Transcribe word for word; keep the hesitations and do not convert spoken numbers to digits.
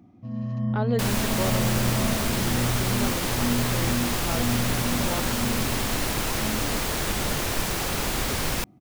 Alle diese Forderungen.